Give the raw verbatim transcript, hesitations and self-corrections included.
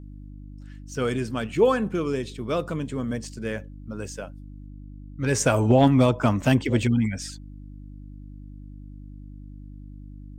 So it is my joy and privilege to welcome into our midst today, Melissa. Melissa, a warm welcome. Thank you for joining us.